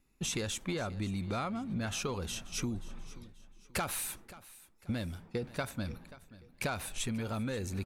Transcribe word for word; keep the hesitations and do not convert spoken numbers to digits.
שישפיע בליבם מהשורש, שהוא כף, מם, כן? כף מם. כף שמרמז